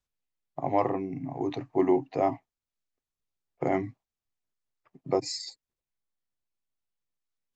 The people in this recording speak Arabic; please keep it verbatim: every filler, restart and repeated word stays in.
أمرن ووتر بولو وبتاع، فاهم؟ بس